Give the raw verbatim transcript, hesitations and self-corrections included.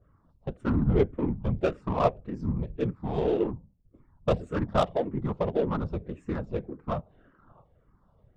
Herzlichen Glückwunsch dazu ab diesem Info, was ist im Kartraum-Video von Roman, das wirklich sehr, sehr gut war.